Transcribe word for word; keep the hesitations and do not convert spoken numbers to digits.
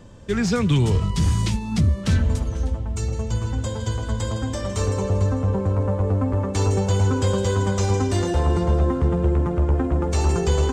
Utilizando.